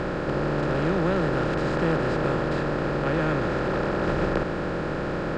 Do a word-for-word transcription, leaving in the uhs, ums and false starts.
Are you well enough to steer this boat? I am.